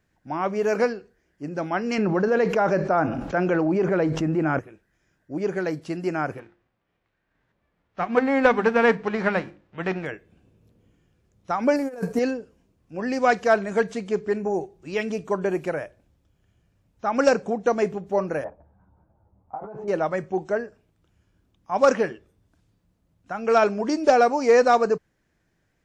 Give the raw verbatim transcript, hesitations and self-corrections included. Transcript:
மாவீரர்கள் இந்த மண்ணின் விடுதலைக்காகத்தான் தங்கள் உயிர்களை சிந்தினார்கள் உயிர்களை சிந்தினார்கள் தமிழீழ விடுதலை புலிகளை விடுங்கள். தமிழீழத்தில் முள்ளிவாய்க்கால் நிகழ்ச்சிக்கு பின்பு இயங்கிக் கொண்டிருக்கிற தமிழர் கூட்டமைப்பு போன்ற அரசியல் அமைப்புகள் அவர்கள் தங்களால் முடிந்த அளவு ஏதாவது